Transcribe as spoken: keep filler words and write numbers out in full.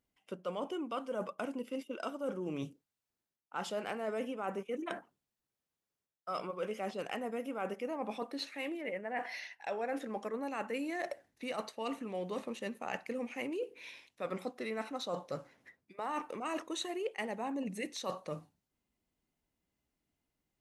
في الطماطم باضرب قرن فلفل أخضر رومي، عشان أنا باجي بعد كده. اه، ما بقولك عشان انا باجي بعد كده ما بحطش حامي، لان انا اولا في المكرونه العاديه في اطفال في الموضوع، فمش هينفع اكلهم حامي، فبنحط لينا احنا شطه. مع مع الكشري انا بعمل زيت شطه.